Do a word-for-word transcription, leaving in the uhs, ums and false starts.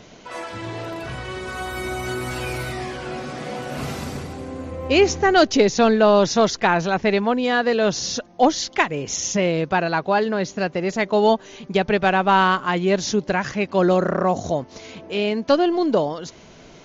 Esta noche son los Oscars, la ceremonia de los Óscares, eh, para la cual nuestra Teresa Cobo ya preparaba ayer su traje color rojo. En todo el mundo